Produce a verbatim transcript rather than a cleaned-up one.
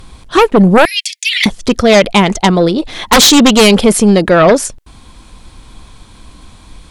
"I've been worried to death," declared Aunt Emily, as she began kissing the girls.